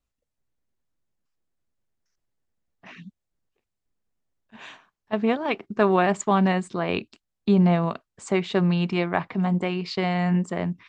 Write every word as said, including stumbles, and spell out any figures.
I feel like the worst one is like, you know, social media recommendations and